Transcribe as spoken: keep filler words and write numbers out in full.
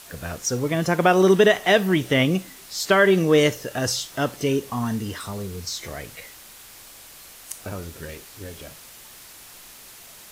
about. So we're going to talk about a little bit of everything, starting with an update on the Hollywood strike. That was great. Great job.